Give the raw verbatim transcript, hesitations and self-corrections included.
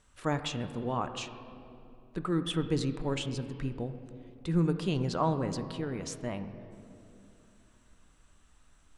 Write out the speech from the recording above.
fraction of the watch. The groups were busy portions of the people, to whom a king is always a curious thing.